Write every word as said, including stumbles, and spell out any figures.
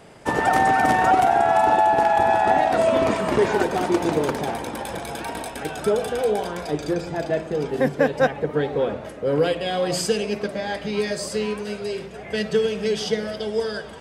I have a sneaking suspicion that Bobby will attack. I don't know why, I just have that feeling that he's going to attack the breakaway. Well, right now he's sitting at the back. He has seemingly been doing his share of the work.